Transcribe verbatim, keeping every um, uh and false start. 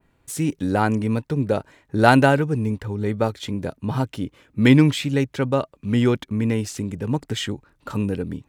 ꯁꯤ ꯂꯥꯟꯒꯤ ꯃꯇꯨꯡꯗ ꯂꯥꯟꯗꯥꯔꯨꯕ ꯅꯤꯡꯊꯧ ꯂꯩꯕꯥꯛꯁꯤꯡꯗ ꯃꯍꯥꯛꯀꯤ ꯃꯤꯅꯨꯡꯁꯤ ꯂꯩꯇ꯭ꯔꯕ ꯃꯤꯑꯣꯠ ꯃꯤꯅꯩꯁꯤꯡꯒꯤꯗꯃꯛꯇꯁꯨ ꯈꯪꯅꯔꯝꯃꯤ꯫